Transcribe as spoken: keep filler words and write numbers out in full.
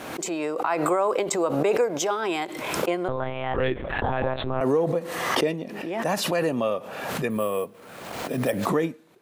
to you, I grow into a bigger giant in the land. Right. Hi, that's Nairobi, Kenya. Yeah. That's where them, uh, them, uh, that great